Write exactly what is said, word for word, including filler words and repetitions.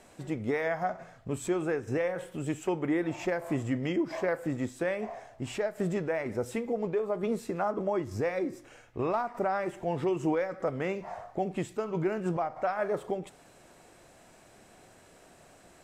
de guerra nos seus exércitos e sobre eles chefes de mil, chefes de cem e chefes de dez, assim como Deus havia ensinado Moisés lá atrás com Josué também, conquistando grandes batalhas, conquistando